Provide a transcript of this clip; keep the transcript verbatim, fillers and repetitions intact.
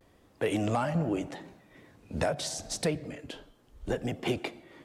But in line with that statement, let me pick